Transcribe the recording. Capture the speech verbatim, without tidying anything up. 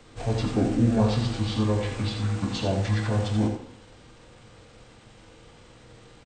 Can't it, but all my sisters said I should just leave it, so I'm just trying to look.